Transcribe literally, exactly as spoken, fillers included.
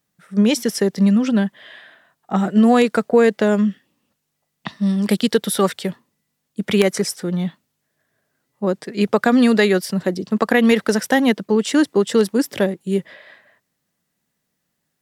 в месяц, и это не нужно, но и какое-то, какие-то тусовки и приятельствования. Вот. И пока мне удается находить. Ну, по крайней мере, в Казахстане это получилось, получилось быстро, и